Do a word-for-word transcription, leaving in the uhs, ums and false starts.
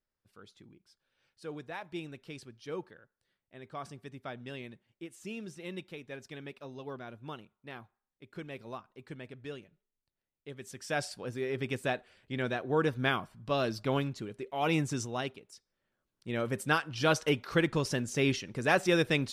the first two weeks. So with that being the case with Joker and it costing fifty-five million dollars, it seems to indicate that it's going to make a lower amount of money. Now, it could make a lot. It could make a billion if it's successful, if it gets that, you know, that word of mouth buzz going to it, if the audiences like it. You know, if it's not just a critical sensation, because that's the other thing